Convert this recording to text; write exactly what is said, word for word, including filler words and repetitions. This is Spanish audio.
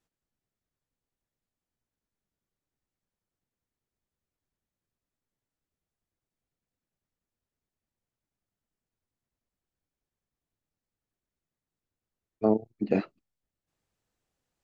No, ya.